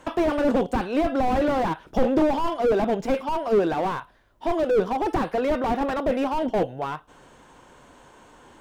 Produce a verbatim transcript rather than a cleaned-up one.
เตียงมันถูกจัดเรียบร้อยเลยอ่ะผมดูห้องอื่นแล้วผมเช็คห้องอื่นแล้วอ่ะห้องอื่นๆเขาก็จัดกันเรียบร้อยทำไมต้องเป็นที่ห้องผมวะ